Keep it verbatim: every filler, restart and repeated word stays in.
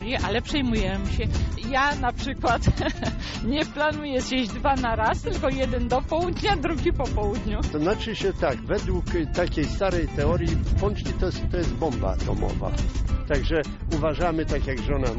Ale przejmujemy się. Ja na przykład nie planuję zjeść dwa na raz, tylko jeden do południa, drugi po południu. To znaczy się tak, według takiej starej teorii pączki to jest, to jest bomba atomowa. Także uważamy, tak jak żona